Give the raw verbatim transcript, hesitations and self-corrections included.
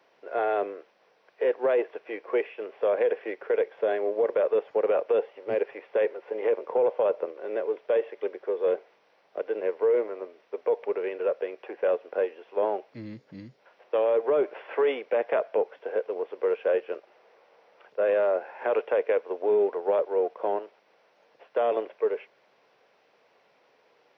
um, it raised a few questions. So I had a few critics saying, well, what about this, what about this? You've made a few statements and you haven't qualified them. And that was basically because I, I didn't have room, and the, the book would have ended up being two thousand pages long. Mm-hmm. So I wrote three backup books to Hitler Was a British Agent. They are How to Take Over the World, A Right Royal Con, Stalin's British